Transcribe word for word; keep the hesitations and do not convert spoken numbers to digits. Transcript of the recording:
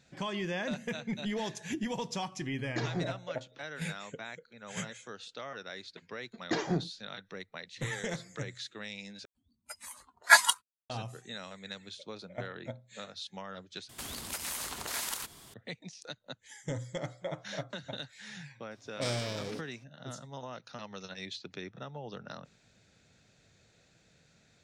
Call you then? you won't. You won't talk to me then. I mean, I'm much better now. Back, you know, when I first started, I used to break my office. You know, I'd break my chairs and break screens. You know, I mean, it was wasn't very uh, smart. I was just. but uh, uh, I'm pretty. Uh, I'm a lot calmer than I used to be. But I'm older now.